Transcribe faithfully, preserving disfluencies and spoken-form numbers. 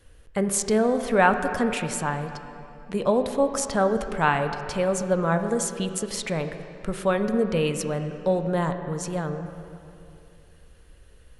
And still, throughout the countryside, the old folks tell with pride tales of the marvelous feats of strength performed in the days when Old Matt was young.